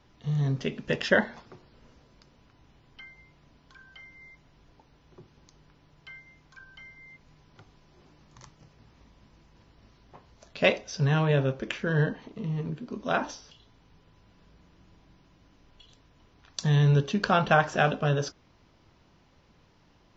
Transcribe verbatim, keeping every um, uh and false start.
and take a picture. Okay, so now we have a picture in Google Glass. And the two contacts added by this